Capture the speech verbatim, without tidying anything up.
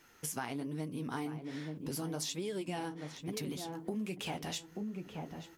Bisweilen, wenn ihm ein besonders schwieriger, natürlich umgekehrter